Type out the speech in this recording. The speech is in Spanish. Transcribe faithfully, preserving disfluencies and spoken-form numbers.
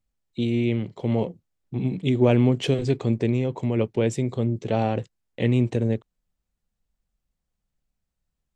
y como mm, igual mucho de ese contenido como lo puedes encontrar en internet.